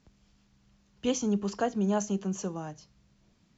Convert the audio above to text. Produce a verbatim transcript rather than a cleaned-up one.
песня не пускать меня с ней танцевать